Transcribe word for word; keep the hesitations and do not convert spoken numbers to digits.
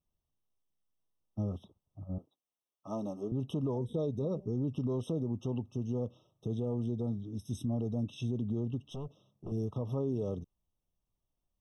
Evet. Evet. Aynen. Öbür türlü olsaydı, öbür türlü olsaydı bu çoluk çocuğa tecavüz eden, istismar eden kişileri gördükçe e, kafayı yerdi.